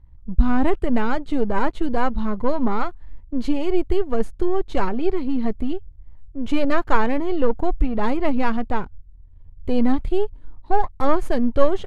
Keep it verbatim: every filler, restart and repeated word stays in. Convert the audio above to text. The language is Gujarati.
ભારતના જુદા જુદા ભાગોમાં જે રીતે વસ્તુઓ ચાલી રહી હતી, જેના કારણે લોકો પીડાઈ રહ્યા હતા, તેનાથી હું અસંતોષ